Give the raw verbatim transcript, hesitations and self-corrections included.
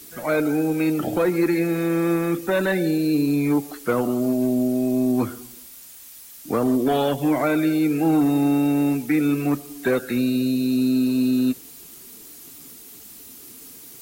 فعلوا من خير فلن يكفروه والله عليم بالمتقين.